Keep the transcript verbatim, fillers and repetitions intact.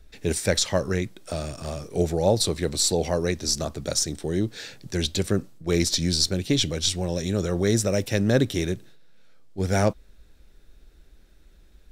It affects heart rate uh, uh, overall. So if you have a slow heart rate, this is not the best thing for you. There's different ways to use this medication, but I just want to let you know there are ways that I can medicate it without